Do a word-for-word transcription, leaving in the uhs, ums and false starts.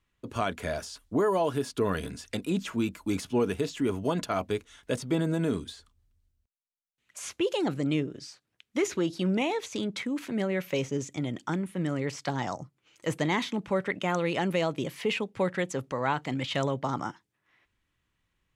The podcast. We're all historians, and each week we explore the history of one topic that's been in the news. Speaking of the news, this week you may have seen two familiar faces in an unfamiliar style, as the National Portrait Gallery unveiled the official portraits of Barack and Michelle Obama.